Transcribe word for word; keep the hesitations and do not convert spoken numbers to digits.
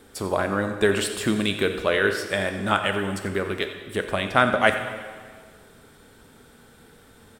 to the Lion Room. There are just too many good players, and not everyone's going to be able to get, get playing time. But I